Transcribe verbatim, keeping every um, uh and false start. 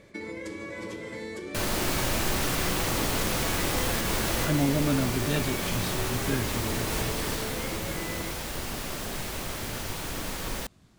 I'm a woman of the desert, she said, thirty years.